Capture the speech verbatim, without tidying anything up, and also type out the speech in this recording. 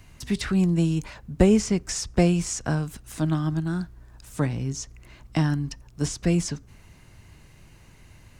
between the basic space of phenomena, phrase, and the space of